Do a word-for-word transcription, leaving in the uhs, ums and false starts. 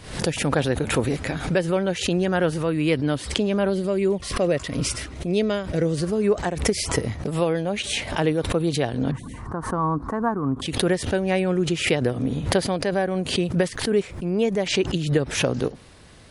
wartością każdego człowieka. Bez wolności nie ma rozwoju jednostki, nie ma rozwoju społeczeństw, nie ma rozwoju artysty. Wolność, ale i odpowiedzialność. To są te warunki, które spełniają ludzie świadomi. To są te warunki, bez których nie da się iść do przodu.